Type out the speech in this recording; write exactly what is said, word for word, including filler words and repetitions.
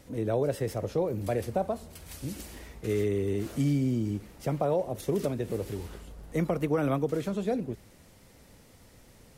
Eh, la obra se desarrolló en varias etapas, ¿sí? eh, y se han pagado absolutamente todos los tributos. En particular en el Banco de Previsión Social, incluso.